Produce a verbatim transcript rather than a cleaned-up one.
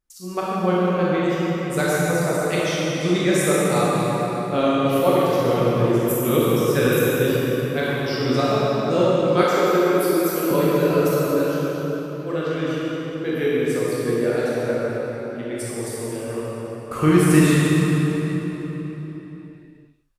machen wollen und ein wenig sagst du fast fast Action, so wie gestern Abend. Ähm, ich freue mich, dass wir heute noch hier sitzen dürfen. Das ist ja letztendlich einfach 'ne schöne Sache, ne? Du magst auch sehr gut zu sitzen mit euch, ne, alles tolle Menschen. Und natürlich mit wem bin ich sonst wieder hier als euer Lieblingshost von mir, ne? Grüß dich.